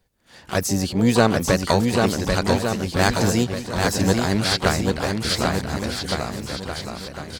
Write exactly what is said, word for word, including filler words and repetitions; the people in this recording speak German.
Als sie sich mühsam im Bett aufgerichtet hatte, merkte sie, dass sie mit einem Stein mit einem Stein eingeschlafen war.